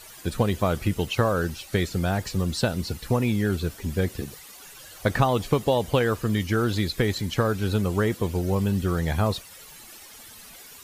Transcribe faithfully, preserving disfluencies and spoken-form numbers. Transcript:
The twenty-five people charged face a maximum sentence of twenty years if convicted. A college football player from New Jersey is facing charges in the rape of a woman during a house